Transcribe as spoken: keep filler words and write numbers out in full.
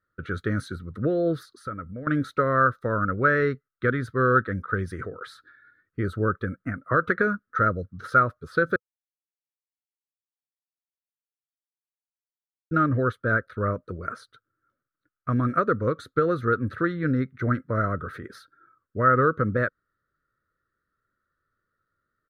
such as Dances with Wolves, Son of Morningstar, Far and Away, Gettysburg, and Crazy Horse. He has worked in Antarctica, traveled to the South Pacific, and on horseback throughout the West. Among other books, Bill has written three unique joint biographies, Wyatt Earp and Bat